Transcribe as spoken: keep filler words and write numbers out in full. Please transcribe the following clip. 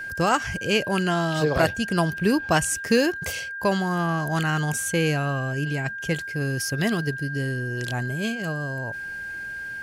toi et on ne pratique non plus parce que, comme euh, on a annoncé euh, il y a quelques semaines au début de l'année, euh,